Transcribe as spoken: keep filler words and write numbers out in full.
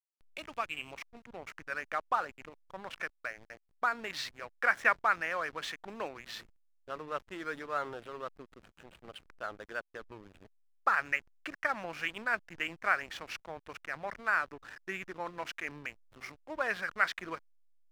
E lo paghiamo con un ospite del cabale che lo conosce bene, Bannesio. Grazie a Banneo e essere con noi. Saluto a te, Giovanni, saluto a tutti che ci sono aspettando, grazie a voi. Banne, cercamo innanzi di entrare in sos contos che ha mornato, di riconoscere meglio. Come essere nascido